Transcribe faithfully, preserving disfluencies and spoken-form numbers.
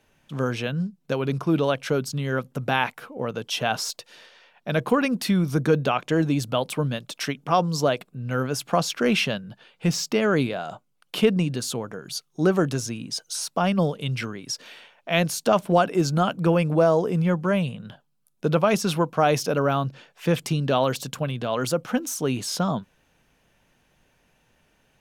version that would include electrodes near the back or the chest. And according to The Good Doctor, these belts were meant to treat problems like nervous prostration, hysteria, kidney disorders, liver disease, spinal injuries, and stuff what is not going well in your brain. The devices were priced at around fifteen dollars to twenty dollars, a princely sum.